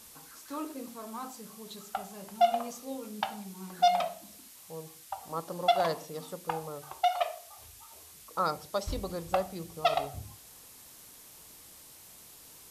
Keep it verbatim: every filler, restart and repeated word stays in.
Столько информации хочет сказать, но мы ни слова не понимаем. Он матом ругается, я все понимаю. А, спасибо, говорит, за опилки, говорю.